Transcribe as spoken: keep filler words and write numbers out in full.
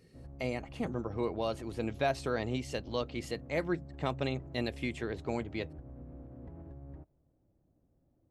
and I can't remember who it was. It was an investor, and he said, look, he said, every company in the future is going to be a